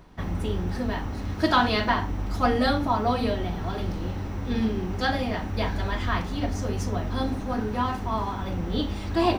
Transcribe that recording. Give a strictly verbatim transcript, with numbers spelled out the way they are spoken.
จริงคือแบบคือตอนนี้แบบคนเริ่ม follow เยอะแล้วอะไรอย่างนี้อืมก็เลยแบบอยากจะมาถ่ายที่แบบสวยๆเพิ่มคนยอด follow อะไรอย่างนี้ก็เห็น